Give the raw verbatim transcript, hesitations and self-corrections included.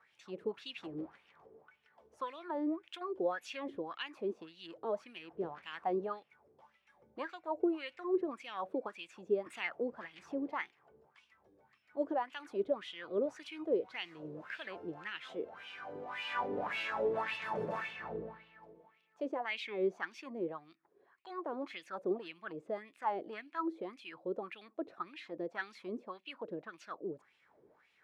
提出批评。所罗门中国签署安全协议，奥西美表达担忧。联合国呼吁东正教复活节期间在乌克兰休战。乌克兰当局证实，俄罗斯军队占领克雷米纳市。接下来是详细内容。工党指责总理莫里森在联邦选举活动中不诚实地将寻求庇护者政策误。